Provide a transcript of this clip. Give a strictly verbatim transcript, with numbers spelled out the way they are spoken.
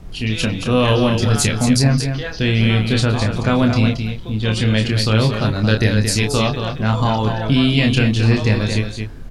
至于整个问题的解空间，对于最小点覆盖问题，你就去枚举所有可能的点的集合，然后一一验证这些点的集合。